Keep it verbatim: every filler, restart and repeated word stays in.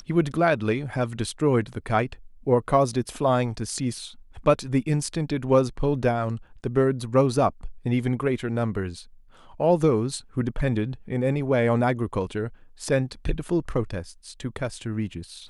He would gladly have destroyed the kite, or caused its flying to cease, but the instant it was pulled down, the birds rose up in even greater numbers. All those who depended in any way on agriculture sent pitiful protests to Castor Regis.